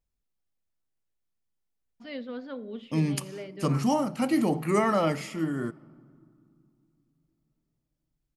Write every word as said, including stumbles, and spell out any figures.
所以说是舞曲嗯，那一类，对吧？怎么说呢？他这首歌呢是